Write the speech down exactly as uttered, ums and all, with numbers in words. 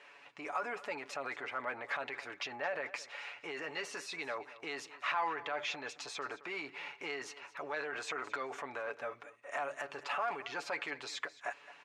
The other thing it sounds like you're talking about in the context of genetics is, and this is, you know, is how reductionist to sort of be, is whether to sort of go from the, the at, at the time, which just like you're describing,